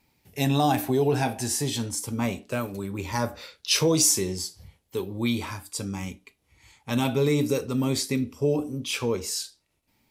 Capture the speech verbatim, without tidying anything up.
In life, we all have decisions to make, don't we? We have choices that we have to make. And I believe that the most important choice